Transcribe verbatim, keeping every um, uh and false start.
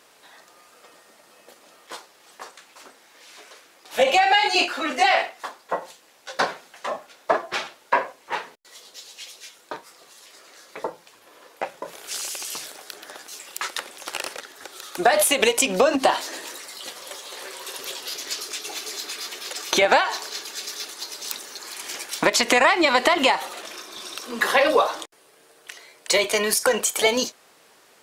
Vegemani kulde. Bat se bletik bonta. Kiava? Vacheterania vatalga? Grewa. Jaitanus kontitlani.